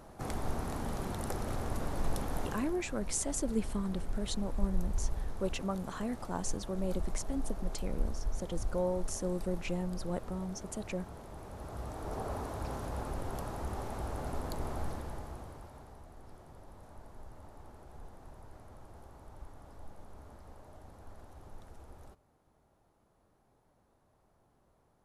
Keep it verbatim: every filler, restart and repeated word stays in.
The Irish were excessively fond of personal ornaments, which among the higher classes were made of expensive materials, such as gold, silver, gems, white bronze, et cetera.